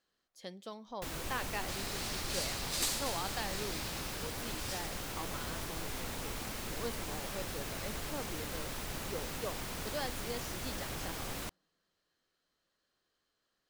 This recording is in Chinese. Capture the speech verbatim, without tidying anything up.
前中后呢，大概就是是最好。那我要带入我自己在跑马拉松的经历，为什么我会觉得哎特别的有用？我就来直接实际讲一下好了。